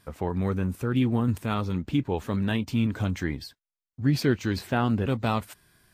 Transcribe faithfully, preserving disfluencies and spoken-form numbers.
for more than thirty-one thousand people from nineteen countries. Researchers found that about